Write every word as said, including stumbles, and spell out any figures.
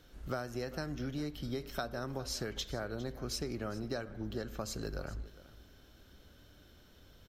وضعیتم جوریه که یک قدم با سرچ کردن کس ایرانی در گوگل فاصله دارم.